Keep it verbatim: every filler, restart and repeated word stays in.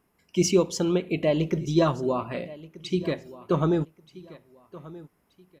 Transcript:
किसी ऑप्शन में इटैलिक दिया हुआ है, ठीक है, तो हमें ठीक है तो हमें ठीक है